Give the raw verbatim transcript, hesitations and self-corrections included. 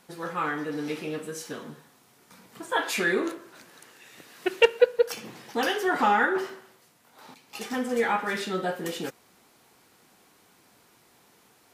were harmed in the making of this film. That's not true. Lemons were harmed? Depends on your operational definition of